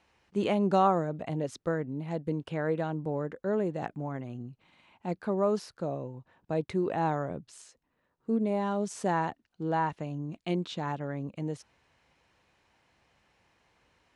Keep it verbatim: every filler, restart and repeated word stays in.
The Angareb and its burden had been carried on board early that morning at Korosko by two Arabs, who now sat laughing and chattering in the